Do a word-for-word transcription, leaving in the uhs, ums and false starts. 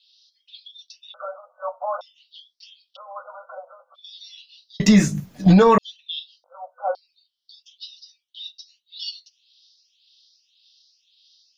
It is no